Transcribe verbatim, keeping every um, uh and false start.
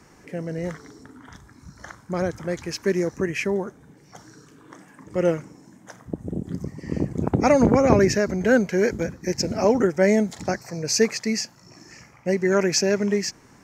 coming in. Might have to make this video pretty short. But uh, I don't know what all he's having done to it, but it's an older van, like from the sixties, maybe early seventies.